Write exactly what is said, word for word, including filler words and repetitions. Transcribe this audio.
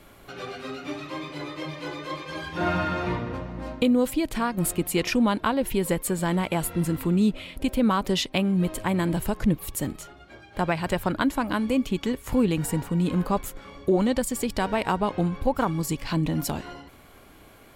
In nur vier Tagen skizziert Schumann alle vier Sätze seiner ersten Sinfonie, die thematisch eng miteinander verknüpft sind. Dabei hat er von Anfang an den Titel Frühlingssinfonie im Kopf, ohne dass es sich dabei aber um Programmmusik handeln soll.